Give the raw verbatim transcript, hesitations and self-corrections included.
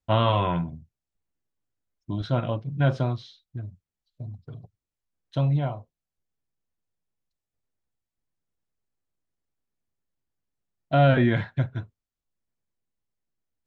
哦，不算哦，那张是那这样的中药哎呀，